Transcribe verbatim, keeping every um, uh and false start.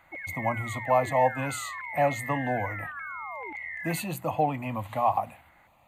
is the one who supplies all this as the Lord. This is the holy name of God.